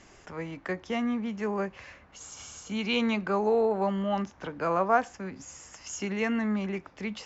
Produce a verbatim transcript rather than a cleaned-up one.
твои, как я не видела сиреноголового монстра, голова с вселенными электричества